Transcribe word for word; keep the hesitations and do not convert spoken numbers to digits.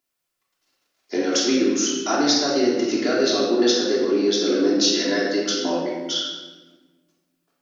En els virus han estat identificades algunes categories d'elements genètics mòbils.